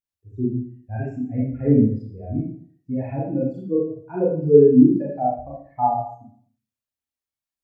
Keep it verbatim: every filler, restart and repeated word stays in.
Deswegen, da ist die Einteilung zu werden. Wir erhalten dazu auf alle unsere Newsletter, Podcasts,